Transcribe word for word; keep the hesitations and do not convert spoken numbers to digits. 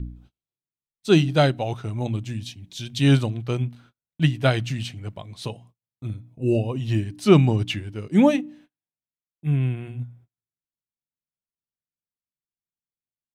这一代宝可梦的剧情直接荣登历代剧情的榜首。嗯，我也这么觉得，因为，嗯，